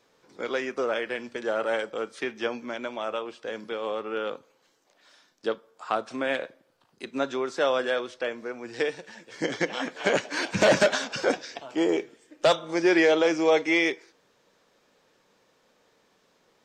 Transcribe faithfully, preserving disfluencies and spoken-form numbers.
मतलब ये तो राइट हैंड पे जा रहा है, तो फिर जंप मैंने मारा उस टाइम पे, और जब हाथ में इतना जोर से आवाज आया उस टाइम पे मुझे कि तब मुझे रियलाइज हुआ कि